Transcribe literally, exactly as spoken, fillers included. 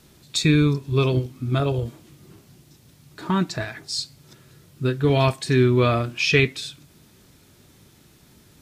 two little metal contacts that go off to uh, shaped